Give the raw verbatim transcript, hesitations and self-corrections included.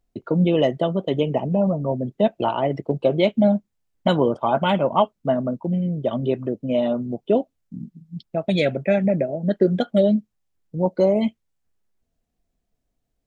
Thì cũng như là trong cái thời gian rảnh đó mà ngồi mình xếp lại thì cũng cảm giác nó nó vừa thoải mái đầu óc mà mình cũng dọn dẹp được nhà một chút, cho cái nhà mình nó nó đỡ, nó tươm tất hơn, cũng ok.